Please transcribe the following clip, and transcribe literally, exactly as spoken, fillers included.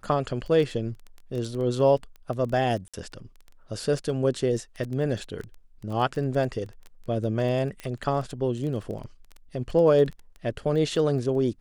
contemplation is the result of a bad system, a system which is administered, not invented, by the man in constable's uniform, employed at twenty shillings a week